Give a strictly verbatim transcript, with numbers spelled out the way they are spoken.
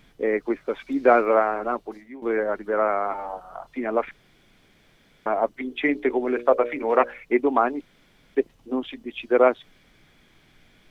eh, questa sfida tra Napoli e Juve arriverà fino alla fine, avvincente come l'è stata finora, e domani non si deciderà